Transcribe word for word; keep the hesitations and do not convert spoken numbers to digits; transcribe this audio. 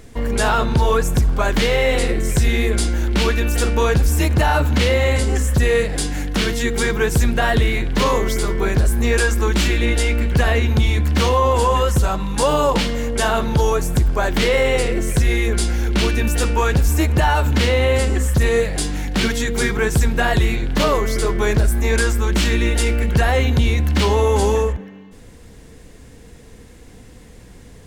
На мостик повесим, будем с тобой навсегда вместе. Ключик выбросим далеко, чтобы нас не разлучили никогда и никто. Замок на мостик повесим, будем с тобой навсегда вместе. Ключик выбросим далеко, чтобы нас не разлучили никогда и никто.